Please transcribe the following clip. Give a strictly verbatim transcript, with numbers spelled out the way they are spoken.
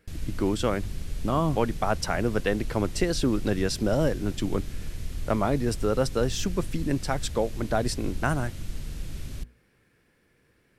i gåseøjne. Nå. Hvor de bare har tegnet, hvordan det kommer til at se ud, når de har smadret al naturen. Der er mange af de der steder, der er stadig super fin intakt skov, men der er de sådan, nej nej.